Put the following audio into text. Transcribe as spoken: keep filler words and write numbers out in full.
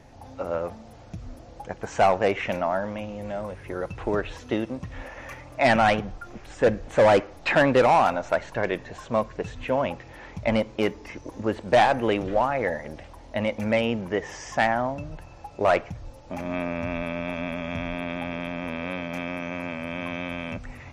uh, at the Salvation Army, you know, if you're a poor student. And I said, so I turned it on as I started to smoke this joint, and it, it was badly wired, and it made this sound like, mm,